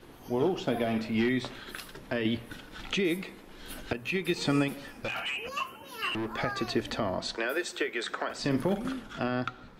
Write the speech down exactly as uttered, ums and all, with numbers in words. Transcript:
We're also going to use a jig. A jig is something that has a repetitive task. Now this jig is quite simple. Uh,